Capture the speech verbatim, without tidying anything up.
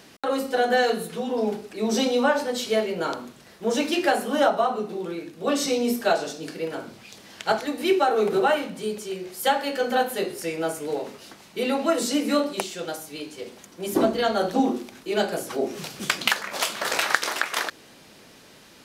Порой страдают с дуру, и уже не важно, чья вина. Мужики козлы, а бабы дуры, больше и не скажешь ни хрена. От любви порой бывают дети, всякой контрацепции назло. И любовь живет еще на свете, несмотря на дур и на козлов.